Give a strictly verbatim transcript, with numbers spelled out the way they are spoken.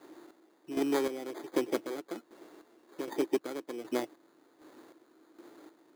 Mundo de la Resistencia Polaca fue ejecutado por los nazis.